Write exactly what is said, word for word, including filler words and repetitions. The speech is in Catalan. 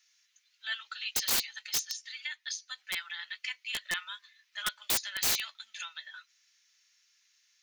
La localització d'aquesta estrella es pot veure en aquest diagrama de la constel·lació Andròmeda.